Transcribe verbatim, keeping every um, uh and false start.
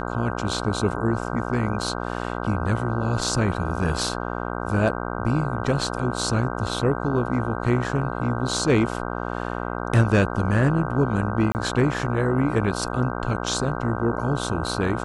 consciousness of earthly things, he never lost sight of this, that, being just outside the circle of evocation, he was safe, and that the man and woman, being stationary in its untouched center, were also safe,